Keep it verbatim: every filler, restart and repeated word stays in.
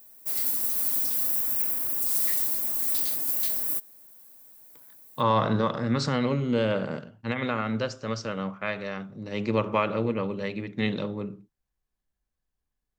اه اللي مثلا نقول آه، هنعمل على هندسة مثلا أو حاجة، يعني اللي هيجيب أربعة الأول أو اللي هيجيب اتنين الأول.